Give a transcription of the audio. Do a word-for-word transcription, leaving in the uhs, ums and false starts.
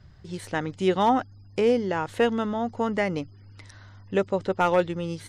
islamique d'Iran est là fermement condamnée. Le porte-parole du ministère